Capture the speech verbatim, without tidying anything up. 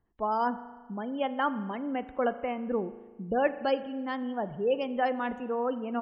ಪಾ ಮೈಯೆಲ್ಲ ಮಣ್ಣು ಮೆತ್ಕೊಳ್ಳುತ್ತೆ ಅಂದರು. ಡರ್ಟ್ ಬೈಕಿಂಗ್ನ ನೀವು ಅದು ಹೇಗೆ ಎಂಜಾಯ್ ಮಾಡ್ತೀರೋ ಏನೋ.